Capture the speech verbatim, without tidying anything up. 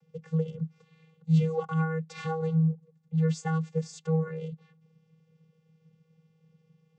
You are telling yourself this story